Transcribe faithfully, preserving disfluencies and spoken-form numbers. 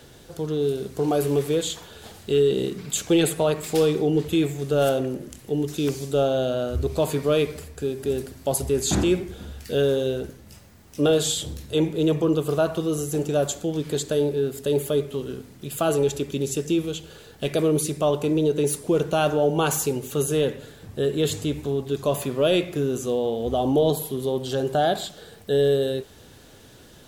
Por, por mais uma vez, eh, desconheço qual é que foi o motivo, da, o motivo da, do coffee break que, que, que possa ter existido, eh, mas, em, em amor da verdade, todas as entidades públicas têm, têm feito e fazem este tipo de iniciativas. A Câmara Municipal Caminha tem-se coartado ao máximo fazer eh, este tipo de coffee breaks, ou, ou de almoços, ou de jantares. Eh,